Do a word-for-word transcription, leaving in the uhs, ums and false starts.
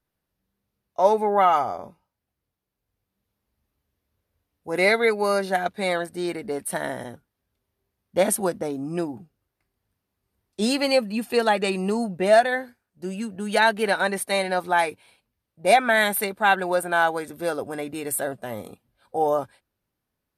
overall, whatever it was y'all parents did at that time, that's what they knew. Even if you feel like they knew better, do you do y'all get an understanding of like their mindset probably wasn't always developed when they did a certain thing, or